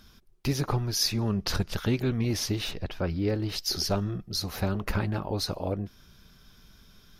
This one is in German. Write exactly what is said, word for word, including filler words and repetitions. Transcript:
Diese Kommission tritt regelmäßig, etwa jährlich, zusammen, sofern keine außerordentlichen